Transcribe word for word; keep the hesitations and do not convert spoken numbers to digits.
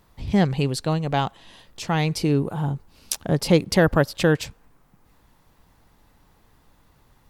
him. He was going about trying to uh, uh, take tear apart the church.